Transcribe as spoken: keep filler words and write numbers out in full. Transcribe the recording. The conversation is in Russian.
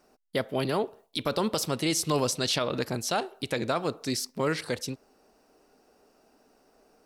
Я понял. И потом посмотреть снова с начала до конца, и тогда вот ты сможешь картинку.